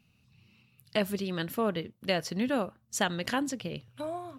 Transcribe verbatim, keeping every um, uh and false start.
er fordi man får det der til nytår sammen med kransekage. Oh.